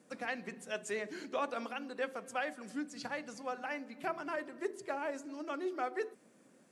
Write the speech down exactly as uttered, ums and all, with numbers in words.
keinen Witz erzählen. Dort am Rande der Verzweiflung fühlt sich Heide so allein. Wie kann man Heide Witzke heißen und noch nicht mal Witz?